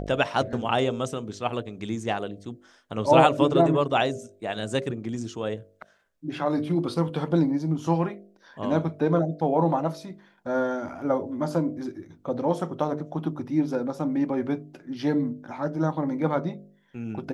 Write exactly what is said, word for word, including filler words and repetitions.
تابع حد معين مثلا بيشرح لك انجليزي على اليوتيوب؟ انا بصراحه اه الفتره دي لا، برضه عايز يعني اذاكر انجليزي شويه. مش على اليوتيوب بس، انا كنت بحب الانجليزي من صغري. ان انا اه. كنت دايما بطوره مع نفسي. آه لو مثلا كدراسه كنت قاعد اجيب كتب كتير، زي مثلا مي باي بيت جيم، الحاجات دي اللي احنا كنا بنجيبها دي. امم. كنت